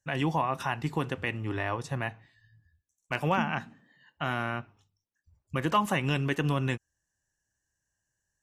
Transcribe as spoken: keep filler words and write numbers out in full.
อายุของอาคารที่ควรจะเป็นอยู่แล้วใช่ไหมหมายความว่าอ่ะอ่าเหมือนจะต้องใส่เงินไปจำนวนหนึ่ง